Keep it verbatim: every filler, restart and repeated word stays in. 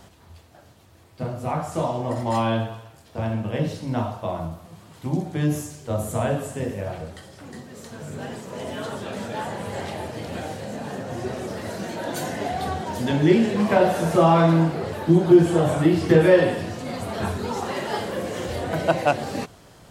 dann sagst du auch nochmal deinem rechten Nachbarn, du bist das Salz der Erde. Und dem linken kannst du sagen, du bist das Licht der Welt.